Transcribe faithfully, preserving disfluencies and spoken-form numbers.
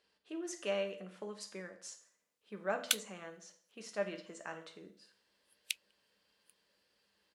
He was gay and full of spirits. He rubbed his hands. He studied his attitudes.